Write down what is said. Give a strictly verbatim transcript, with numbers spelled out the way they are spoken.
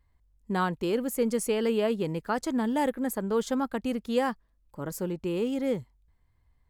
நான் தேர்வு செஞ்ச சேலைய என்னைக்காச்சும் நல்லா இருக்குன்னு சந்தோஷமா கட்டிருக்கியா? கொற சொல்லிட்டே இரு.